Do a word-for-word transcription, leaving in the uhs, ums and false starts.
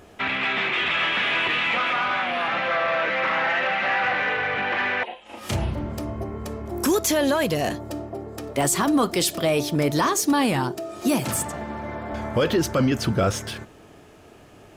Gute Leute, das Hamburg-Gespräch mit Lars Meyer, jetzt. Heute ist bei mir zu Gast